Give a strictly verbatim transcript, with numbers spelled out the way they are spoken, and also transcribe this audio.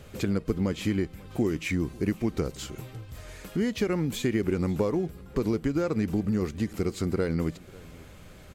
подмочили кое-чью репутацию. Вечером в Серебряном Бару под лапидарный бубнёж диктора Центрального